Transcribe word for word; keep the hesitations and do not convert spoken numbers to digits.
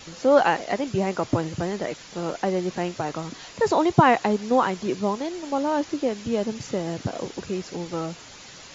So I I think behind got points, but then the the identifying part I got wrong. That's the only part I, I know I did wrong. Then !walao! I still get B, I damn sad eh. But okay, it's over.